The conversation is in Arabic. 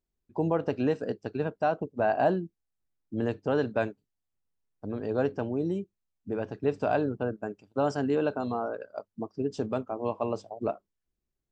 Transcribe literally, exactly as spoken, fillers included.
يكون برضه تكلفه التكلفه بتاعته تبقى اقل من الاقتراض البنكي. تمام، الايجار التمويلي بيبقى تكلفته اقل من الاقتراض البنكي. فده مثلا ليه يقول لك انا ما ما اقترضتش البنك على طول اخلص الحوار، لا،